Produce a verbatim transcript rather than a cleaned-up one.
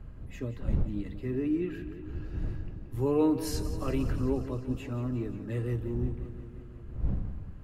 Շատ հայտնի երգեր իր, որոնց արինքնով պատմության և մեղեդու